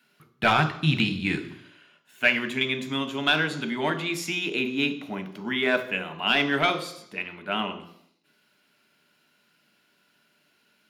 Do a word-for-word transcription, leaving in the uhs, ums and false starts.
dot e d u. Thank you for tuning in to Milledgeville Matters on W R G C eighty-eight point three F M. I am your host, Daniel McDonald.